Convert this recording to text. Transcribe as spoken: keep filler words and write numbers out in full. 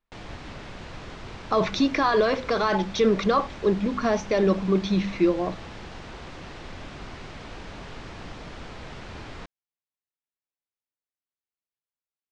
Auf Kika läuft gerade Jim Knopf und Lukas der Lokomotivführer.